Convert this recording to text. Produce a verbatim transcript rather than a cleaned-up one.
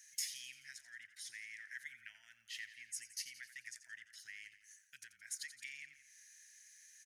team has already played, or every non-Champions League team, I think, has already played a domestic game.